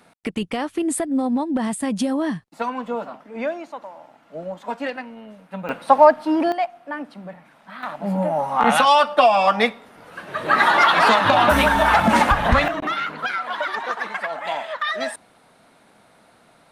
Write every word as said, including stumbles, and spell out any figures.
Ketika Vincent ngomong bahasa Jawa. Bisa ngomong Jawa tak? Iya iso to. Oh, saka cilik nang Jember. Saka cilik nang Jember. Ah, maksudnya. Iso to, Nik. Iso to, Nik. Iso to.